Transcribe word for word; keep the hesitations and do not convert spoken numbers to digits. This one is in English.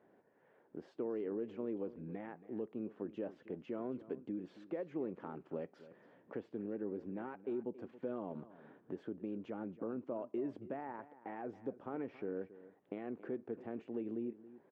The story originally was Matt looking for Jessica Jones, but due to scheduling conflicts, Krysten Ritter was not able to film. This would mean Jon Bernthal is back as the Punisher and could potentially lead